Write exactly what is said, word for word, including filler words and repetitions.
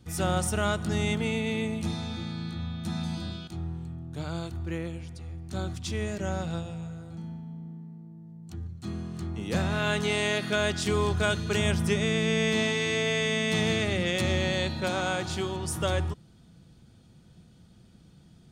с родными, как прежде, как вчера. Я не хочу, как прежде, хочу стать